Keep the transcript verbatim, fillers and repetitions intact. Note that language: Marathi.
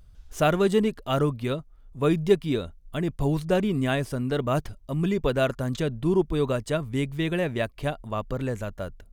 सार्वजनिक आरोग्य, वैद्यकीय आणि फौजदारी न्याय संदर्भात अंमली पदार्थांच्या दुरुपयोगाच्या वेगवेगळ्या व्याख्या वापरल्या जातात.